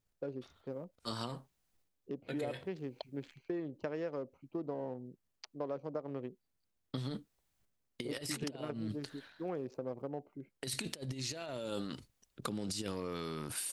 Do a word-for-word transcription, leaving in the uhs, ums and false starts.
stage, et cetera. Ah, Et puis ok. après, j'ai- je me suis fait une carrière euh, plutôt dans, dans la gendarmerie. Mhm. Et Et est-ce puis que j'ai t'as, gravi hum, les échelons et ça m'a vraiment plu. est-ce que t'as déjà, euh, comment dire, euh,